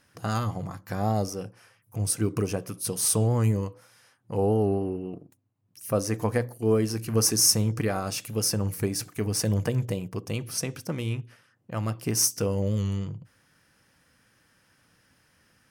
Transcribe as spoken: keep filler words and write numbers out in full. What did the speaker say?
tá? Arrumar casa, construir o projeto do seu sonho, ou fazer qualquer coisa que você sempre acha que você não fez porque você não tem tempo. O tempo sempre também é uma questão